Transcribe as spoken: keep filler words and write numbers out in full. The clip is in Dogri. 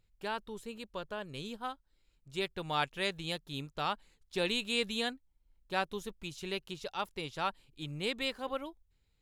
क्या तुसें गी पता नेईं हा जे टमाटरै दियां कीमतां चढ़ी गेदियां न? क्या तुस पिछले किश हफ्तें शा इन्ने बेखबर ओ?